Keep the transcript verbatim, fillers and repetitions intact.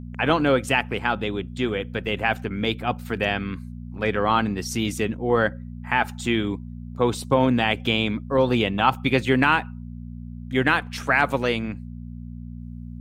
I don't know exactly how they would do it, but they'd have to make up for them later on in the season or have to postpone that game early enough because you're not you're not traveling